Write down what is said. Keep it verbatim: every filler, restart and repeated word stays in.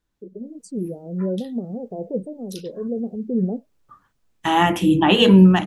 Chị cũng chỉ ờ, nhớ mang máng là có quyển sách nào thì để em lên mạng em tìm á. À thì nãy em